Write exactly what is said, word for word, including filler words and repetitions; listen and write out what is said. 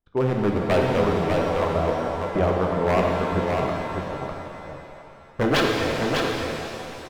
Go ahead and leave the fight over the fight about the algorithm a lot of the one. But what?